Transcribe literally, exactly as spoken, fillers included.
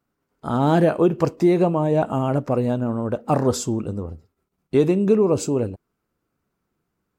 ആരാ ഒരു പ്രത്യേകമായ ആളെ പറയാനാണ് അവിടെ അർ റസൂൽ എന്ന് പറഞ്ഞത്. ഏതെങ്കിലും റസൂലല്ല.